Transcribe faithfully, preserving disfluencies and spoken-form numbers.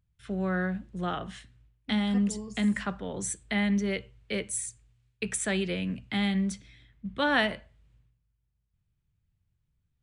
for love and couples. and couples. And it it's exciting. And, but